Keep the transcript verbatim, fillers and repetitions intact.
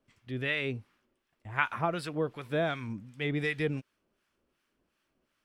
do they, how, how does it work with them? Maybe they didn't